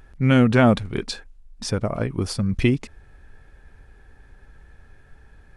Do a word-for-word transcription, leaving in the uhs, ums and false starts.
"No doubt of it," said I, with some pique.